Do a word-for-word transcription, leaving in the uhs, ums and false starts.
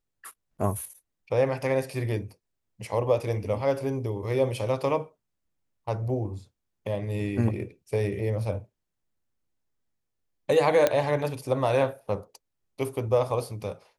اه. فهي محتاجه ناس كتير جدا. مش حوار بقى ترند، لو حاجه ترند وهي مش عليها طلب هتبوظ. مم. يعني زي ايه مثلا؟ اي حاجه اي حاجه الناس بتتلم عليها فبتفقد بقى خلاص. انت